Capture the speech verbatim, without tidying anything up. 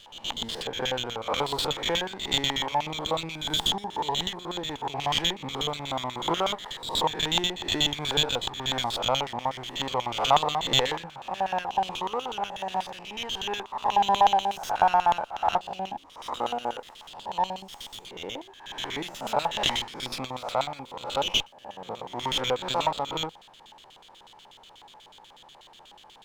Il s'appelle Rabo Safkel et on nous donne des sous pour vivre et pour manger, nous donne une nouvelle, on s'en paye et il nous aide à trouver un salage, moi je vis dans un arbre et elle. Oui, ça va, je suis une femme, nous pour la tâche, vous bougez la présence un peu.